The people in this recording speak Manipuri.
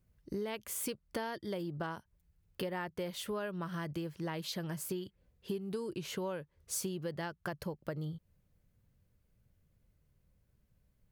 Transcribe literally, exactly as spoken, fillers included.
ꯂꯦꯒꯁꯤꯞꯇ ꯂꯩꯕ ꯀꯤꯔꯥꯇꯦꯁꯋꯔ ꯃꯍꯥꯗꯦꯕ ꯂꯥꯏꯁꯪ ꯑꯁꯤ ꯍꯤꯟꯗꯨ ꯏꯁꯣꯔ ꯁꯤꯕꯗ ꯀꯠꯊꯣꯛꯄꯅꯤ꯫